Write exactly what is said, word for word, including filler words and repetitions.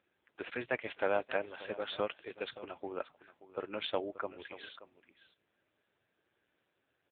Després d'aquesta data, la seva sort és desconeguda, però no és segur que morís.